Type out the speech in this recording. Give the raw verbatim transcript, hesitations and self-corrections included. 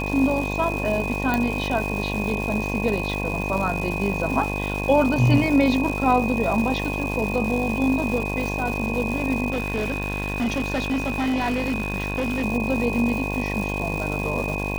içinde olsan e, bir tane iş arkadaşım gelip hani sigaraya çıkalım falan dediği zaman orada seni mecbur kaldırıyor. Ama başka türlü kodda boğulduğunda dört beş saati bulabiliyor ve bir bakıyorum hani çok saçma sapan yerlere gitmiş kod ve burada verimlilik düşmüş sonlara doğru.